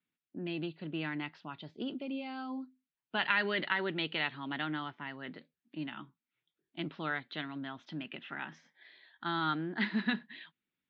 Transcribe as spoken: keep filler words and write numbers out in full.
maybe could be our next Watch Us Eat video. But I would I would make it at home. I don't know if I would, you know, implore General Mills to make it for us. Um,